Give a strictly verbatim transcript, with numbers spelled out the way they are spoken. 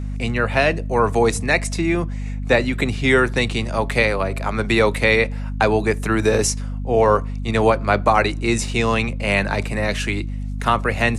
in your head or a voice next to you that you can hear thinking, okay, like I'm gonna be okay, I will get through this, or you know what, my body is healing and I can actually comprehend